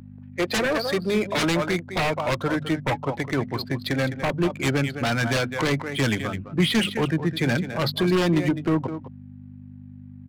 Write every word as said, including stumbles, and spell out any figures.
এছাড়াও Sydney Olympic park অথরিটির পক্ষ থেকে উপস্থিত ছিলেন পাবলিক ইভেন্টস ম্যানেজার ক্রেগ জেলিভান। বিশেষ অতিথি ছিলেন অস্ট্রেলিয়ায় নিযুক্ত